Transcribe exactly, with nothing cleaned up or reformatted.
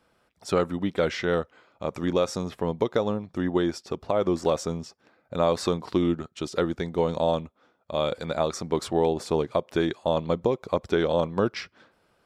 So every week I share uh, three lessons from a book I learned, three ways to apply those lessons, and I also include just everything going on uh, in the Alex and Books world. So like update on my book, update on merch,